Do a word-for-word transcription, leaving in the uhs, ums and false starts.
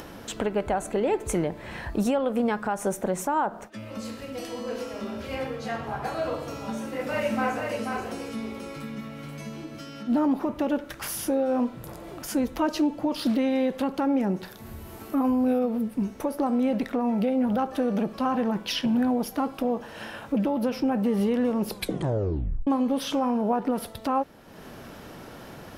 Își pregătească lecțiile, el vine acasă stresat. Am hotărât să, să facem curs de tratament. Am fost la medic, la Ungheni, o dat dreptare la Chișinău, a stat o douăzeci și unu de zile în spital. M-am dus și l-am luat la spital.